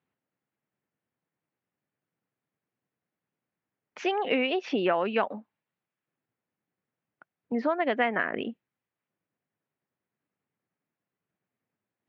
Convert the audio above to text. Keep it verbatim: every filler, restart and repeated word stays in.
金鱼一起游泳，你说那个在哪里？